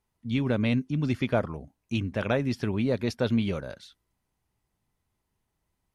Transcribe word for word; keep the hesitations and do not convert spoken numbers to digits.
lliurement i modificar-lo, integrar i distribuir aquestes millores.